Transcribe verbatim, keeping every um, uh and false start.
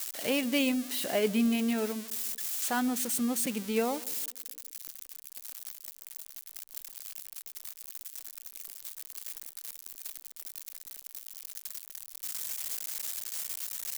Evdeyim, dinleniyorum. Sen nasılsın, nasıl gidiyor?